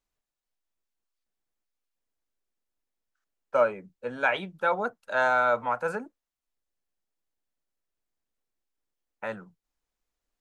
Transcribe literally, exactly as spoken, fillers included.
طيب اللعيب دوت آه معتزل. حلو.